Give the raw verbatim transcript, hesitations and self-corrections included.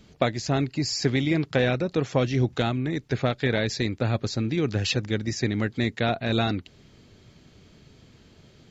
पाकिस्तान की सिविलियन क़यादत और फौजी हुक्काम ने इत्तेफ़ाक़ राय से इंतहा पसंदी और दहशतगर्दी से निमटने का ऐलान किया।